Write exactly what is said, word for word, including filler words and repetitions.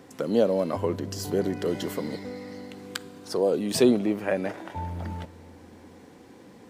Me, I don't want to hold it. It's very dodgy for me. So uh, you say you live here, ne?